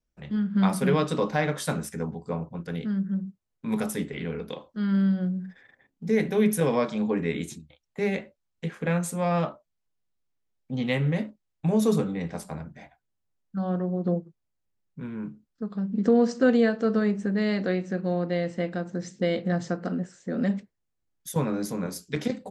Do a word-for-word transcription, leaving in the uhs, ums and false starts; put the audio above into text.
ね。うんうんうん、あ、それはちょっと退学したんですけど、僕はもう本当にムカついていろいろと、うん。で、ドイツはワーキングホリデーいちねんで、で、フランスはにねんめもうそろそろにねん経つかなみたいな。なるほど。うん。そうか、オーストリアとドイツで、ドイツ語で生活していらっしゃったんですよね。そうなんです、そうなんです。で、結